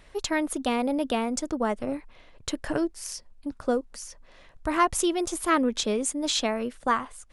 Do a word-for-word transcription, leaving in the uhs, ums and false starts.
returns again and again to the weather, to coats and cloaks, perhaps even to sandwiches in the sherry flask.